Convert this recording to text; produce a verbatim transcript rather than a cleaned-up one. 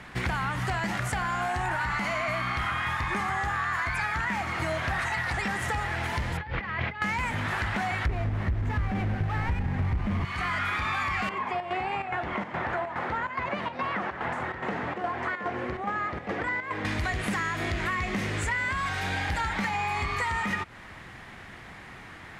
ต่างกันเท่าไรรู้ว่าใจอยู่ใกล้อยู่สุขขนาดไหนไม่ผิดใจไว้กันไม่เจียมตัวมองอะไรไม่เห็นแล้วดวงคำว่ารักมันสั่งให้ฉันต้องเป็นเธอ